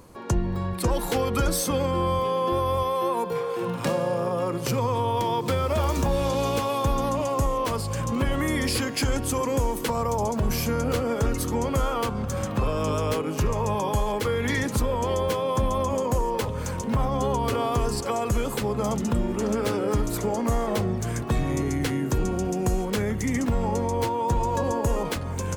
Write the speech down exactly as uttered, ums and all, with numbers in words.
تا خود صبح هر جا برم باز نمیشه که تو رو فراموشت کنم. هر جا بری تو من از قلب خودم دورت کنم.